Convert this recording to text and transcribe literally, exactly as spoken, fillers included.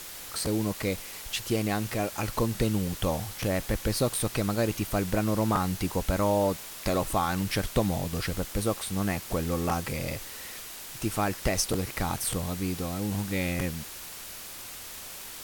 è uno che ci tiene anche al, al contenuto, cioè Peppe Sox che magari ti fa il brano romantico, però te lo fa in un certo modo, cioè Peppe Sox non è quello là che ti fa il testo del cazzo, capito? È uno che